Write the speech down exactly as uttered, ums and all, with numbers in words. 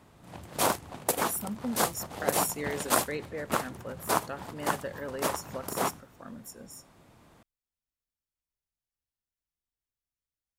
Something Else Press series of Great Bear pamphlets that documented the earliest Fluxus performances.